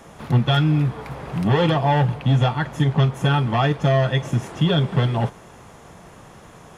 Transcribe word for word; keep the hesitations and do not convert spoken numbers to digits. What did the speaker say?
Und dann würde auch dieser Aktienkonzern weiter existieren können. Auf